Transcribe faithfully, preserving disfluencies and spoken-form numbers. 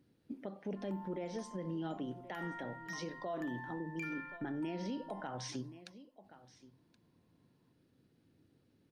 Pot portar impureses de niobi, tàntal, zirconi, alumini, magnesi o calci.